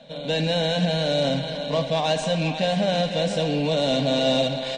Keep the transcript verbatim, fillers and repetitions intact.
بناها رفع سمكها فسواها